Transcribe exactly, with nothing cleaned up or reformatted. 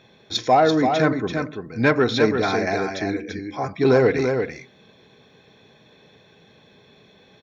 His fiery, fiery temperament, temperament, never say never die, say die attitude, attitude, and popularity, popularity